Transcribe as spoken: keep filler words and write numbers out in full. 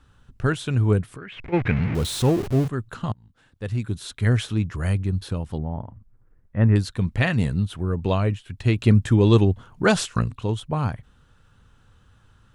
The person who had first spoken was so overcome that he could scarcely drag himself along, and his companions were obliged to take him to a little restaurant close by.